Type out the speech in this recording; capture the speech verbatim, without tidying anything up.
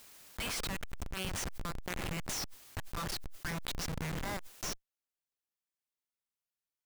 These check the speeds on their hits, and possible branches in their heads.